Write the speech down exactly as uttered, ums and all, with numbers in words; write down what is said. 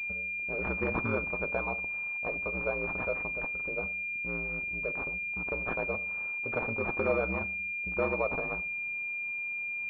Wyjaśniłem trochę temat i pokazałem nieco szerszą perspektywę indeksu chemicznego. Tymczasem to już tyle ode mnie. Do zobaczenia.